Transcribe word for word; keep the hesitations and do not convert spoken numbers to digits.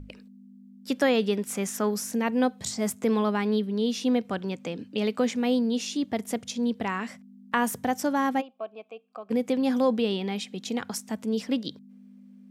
Tito jedinci jsou snadno přestimulovaní vnějšími podněty, jelikož mají nižší percepční práh a zpracovávají podněty kognitivně hlouběji než většina ostatních lidí.